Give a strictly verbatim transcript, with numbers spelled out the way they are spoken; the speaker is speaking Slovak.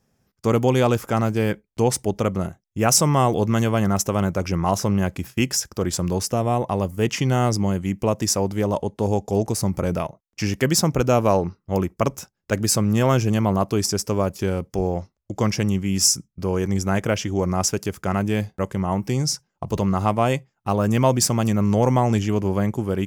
ktoré boli ale v Kanade dosť potrebné. Ja som mal odmeňovanie nastavené tak, že mal som nejaký fix, ktorý som dostával, ale väčšina z mojej výplaty sa odvíjala od toho, koľko som predal. Čiže keby som predával holý prd, tak by som nielenže nemal na to ísť cestovať po ukončení víz do jedných z najkrajších hôr na svete v Kanade, Rocky Mountains, a potom na Havaj, ale nemal by som ani na normálny život vo Vancouveri,